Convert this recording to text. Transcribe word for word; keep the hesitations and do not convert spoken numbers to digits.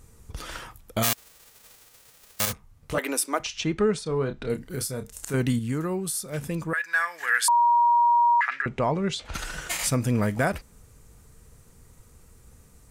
Uh, plugin is much cheaper, so it uh, is at thirty euros, I think, right now, whereas one hundred dollars, something like that.